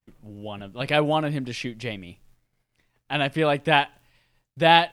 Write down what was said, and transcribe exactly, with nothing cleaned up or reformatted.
one of like I wanted him to shoot Jamie, and I feel like that that